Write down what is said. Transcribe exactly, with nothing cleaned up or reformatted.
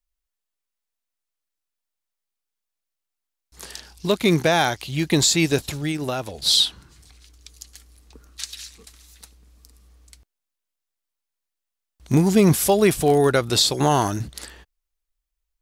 Looking back, you can see the three levels. Moving fully forward of the salon,